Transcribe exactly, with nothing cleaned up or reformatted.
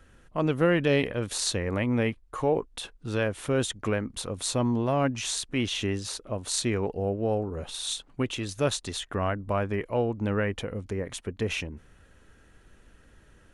On the very day of sailing, they caught their first glimpse of some large species of seal or walrus, which is thus described by the old narrator of the expedition.